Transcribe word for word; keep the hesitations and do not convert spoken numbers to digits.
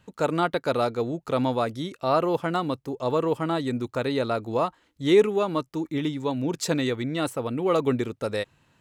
ಕರ್ನಾಟಕ ರಾಗವು ಕ್ರಮವಾಗಿ ಆರೋಹಣ ಮತ್ತು ಅವರೋಹಣ ಎಂದು ಕರೆಯಲಾಗುವ ಏರುವ ಮತ್ತು ಇಳಿಯುವ ಮೂರ್ಛನೆಯ ವಿನ್ಯಾಸವನ್ನು ಒಳಗೊಂಡಿರುತ್ತದೆ.